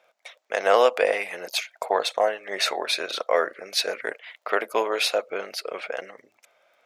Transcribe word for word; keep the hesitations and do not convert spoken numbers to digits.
Manila Bay and its corresponding resources are considered critical recipients of environmental